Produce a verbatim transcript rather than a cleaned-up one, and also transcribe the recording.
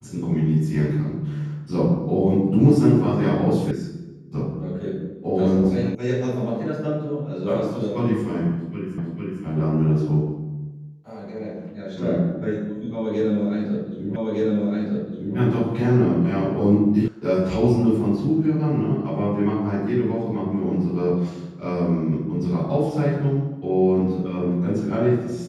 kommunizieren kann. So, und du musst dann quasi auswählen. So, und Welche Plattform macht ihr das dann so? Also, hast du äh, dann Spotify, Spotify, Spotify laden wir das hoch. Ah, geil. Ja, Mhm. stark. Hör ich auf jeden Fall mal gerne mal rein tatsächlich. Aber gerne mal rein tatsächlich. Ja, doch, gerne. Ja, und ich, äh, Tausende von Zuhörern, ne? Aber wir machen halt jede Woche machen wir unsere, ähm, unsere Aufzeichnung und ähm, ganz ehrlich, das